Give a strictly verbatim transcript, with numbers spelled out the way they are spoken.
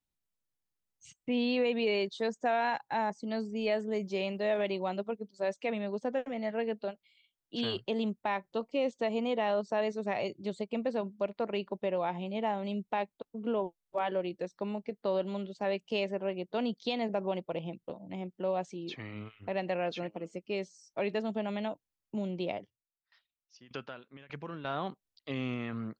Sí, baby, de hecho estaba hace unos días leyendo y averiguando porque tú sabes que a mí me gusta también el reggaetón Sí, y el impacto que está generado, ¿sabes? O sea, eh, yo sé que empezó en Puerto Rico, pero ha generado un impacto global. Ahorita es como que todo el mundo sabe qué es el reggaetón y quién es Bad Bunny, por ejemplo. Un ejemplo así sí, a grandes rasgos, me parece que es, ahorita es un fenómeno mundial. sí, total. Mira que por un lado,